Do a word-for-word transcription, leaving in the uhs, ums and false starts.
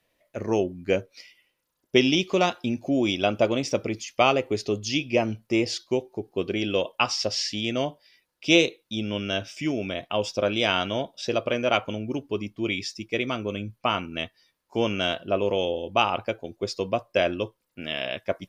Rogue, pellicola in cui l'antagonista principale è questo gigantesco coccodrillo assassino che in un fiume australiano se la prenderà con un gruppo di turisti che rimangono in panne con la loro barca, con questo battello eh, capi-